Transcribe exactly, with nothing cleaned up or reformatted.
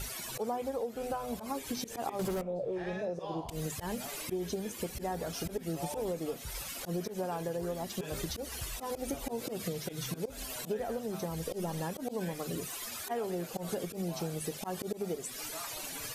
Olayları olduğundan daha kişisel algılamaya eğilimli olabildiğimizden vereceğimiz tepkiler de aşırı bir duygusal olabilir. Kalıcı zararlara yol açmamak için kendimizi kontrol etmeye çalışmalı, geri alamayacağımız eylemlerde bulunmamalıyız. Her olayı kontrol edemeyeceğimizi fark edebiliriz.